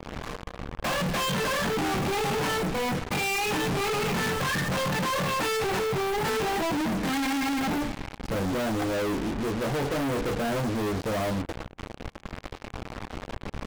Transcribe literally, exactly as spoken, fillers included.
So again, you know, the, the whole thing with the bands is, um,